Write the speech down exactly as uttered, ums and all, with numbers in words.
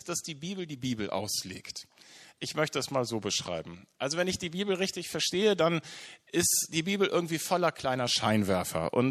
dass die Bibel die Bibel auslegt. Ich möchte das mal so beschreiben. Also wenn ich die Bibel richtig verstehe, dann ist die Bibel irgendwie voller kleiner Scheinwerfer. Und